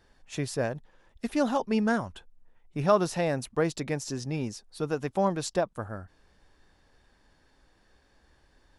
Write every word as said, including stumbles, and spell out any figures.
she said, "if you'll help me mount." He held his hands braced against his knees so that they formed a step for her.